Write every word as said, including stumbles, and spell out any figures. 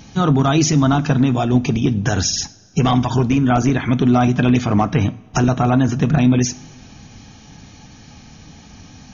और बुराई से मना करने वालों के लिए दर्स। इमाम फखरुद्दीन राजी रहमतुल्लाहि तआला फरमाते हैं, अल्लाह ताला ने हज़रत इब्राहीम अलैहि